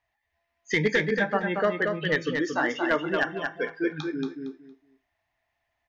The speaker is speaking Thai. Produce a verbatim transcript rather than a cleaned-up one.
สิ่งที่เกิดขึ้นตอนนี้ก็เป็นเหตุสุดวิสัยที่เราไม่อยากให้เกิดขึ้นคือ